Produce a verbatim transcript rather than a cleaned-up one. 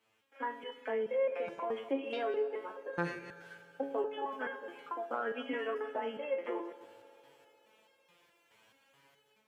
さんじゅっさいで結婚して家を出てます。はい。あと長男の息子がにじゅうろくさいで